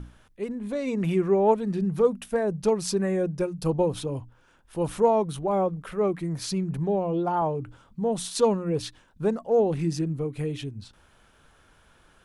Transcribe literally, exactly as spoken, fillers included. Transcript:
In vain he roared and invoked fair Dulcinea del Toboso, for Frog's wild croaking seemed more loud, more sonorous than all his invocations.